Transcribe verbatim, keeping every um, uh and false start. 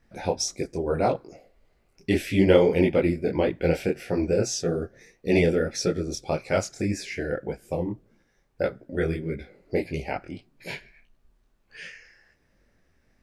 It helps get the word out. If you know anybody that might benefit from this or any other episode of this podcast, please share it with them. That really would make me happy.